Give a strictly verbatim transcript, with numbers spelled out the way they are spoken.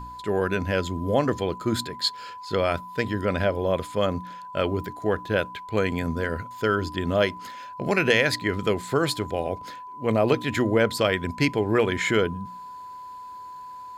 stored and has wonderful acoustics. So I think you're going to have a lot of fun uh, with the quartet playing in there Thursday night. I wanted to ask you, though, first of all, when I looked at your website, and people really should,